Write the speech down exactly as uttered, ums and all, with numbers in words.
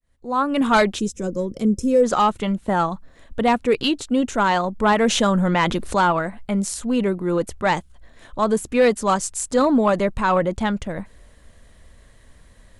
Long and hard she struggled, and tears often fell, but after each new trial, brighter shone her magic flower, and sweeter grew its breath, while the spirits lost still more their power to tempt her.